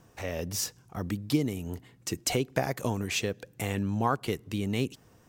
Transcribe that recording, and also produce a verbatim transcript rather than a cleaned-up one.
heads are beginning to take back ownership and market the innate